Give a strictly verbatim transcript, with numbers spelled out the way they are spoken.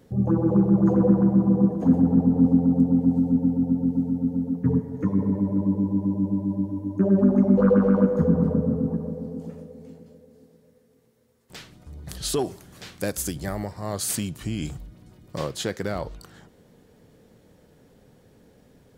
So that's the Yamaha C P. Uh, check it out.